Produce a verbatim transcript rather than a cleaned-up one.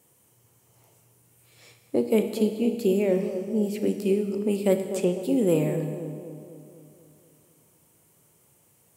We could take you there. Yes, we do. We could take you there.